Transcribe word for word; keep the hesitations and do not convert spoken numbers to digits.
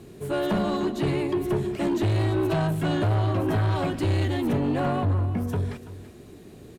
Buffalo Jim and Jim Buffalo, now didn't you know?